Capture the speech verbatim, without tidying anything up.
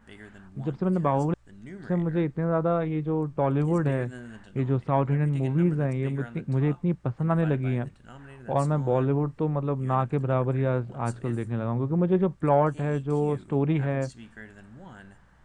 जब से मैंने बाहुबली से मुझे इतने ज्यादा ये जो टॉलीवुड है, ये जो साउथ इंडियन मूवीज हैं, ये मुझे मुझे इतनी पसंद आने लगी हैं। और मैं बॉलीवुड तो मतलब ना के बराबर ही आज आजकल देखने लगा हूँ, क्योंकि मुझे जो प्लॉट है, जो स्टोरी है,